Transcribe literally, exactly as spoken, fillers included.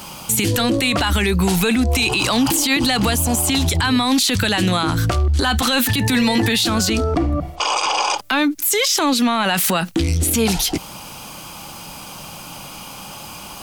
C'est teinté par le goût velouté et onctueux de la boisson Silk Amande Chocolat Noir. La preuve que tout le monde peut changer. Un petit changement à la fois. Silk.